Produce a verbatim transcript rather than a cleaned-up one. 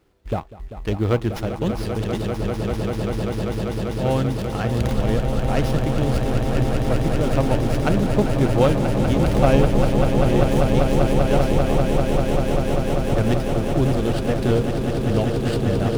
Ja, der gehört jetzt halt uns. Und eine neue Reichentwicklung das haben wir uns angeguckt. Wir wollen auf jeden Fall, damit unsere Städte noch schneller